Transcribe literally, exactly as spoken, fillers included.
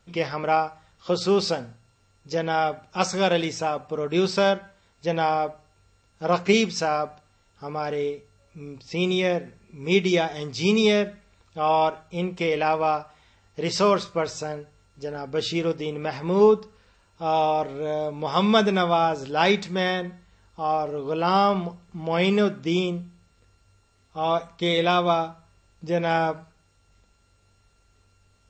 के हमरा खुसूसन जनाब असगर अली साहब प्रोड्यूसर, जनाब रकीब साहब हमारे सीनियर मीडिया इंजीनियर, और इनके अलावा रिसोर्स पर्सन जनाब बशीरुद्दीन महमूद और मोहम्मद नवाज लाइटमैन और गुलाम मोइनुद्दीन, और के अलावा जनाब